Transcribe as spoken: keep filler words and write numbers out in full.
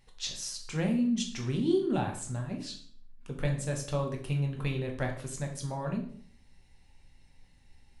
"It's a strange dream last night," the princess told the king and queen at breakfast next morning.